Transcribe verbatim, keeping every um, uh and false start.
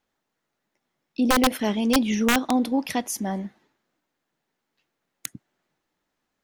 Il est le frère aîné du joueur Andrew Kratzmann.